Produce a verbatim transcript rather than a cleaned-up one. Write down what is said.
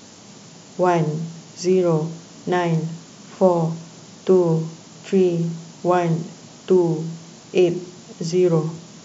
one zero nine four two three one two eight zero.